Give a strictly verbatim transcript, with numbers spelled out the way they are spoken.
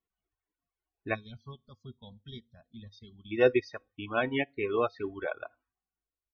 La derrota fue completa y la seguridad de Septimania quedó asegurada.